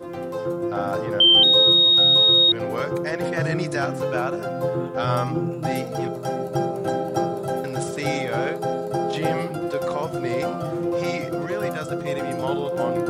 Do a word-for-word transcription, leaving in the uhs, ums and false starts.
uh, you know, going to work. And if you had any doubts about it, um, the you know, and the C E O, Jim Duchovny, he really does appear to be modelled on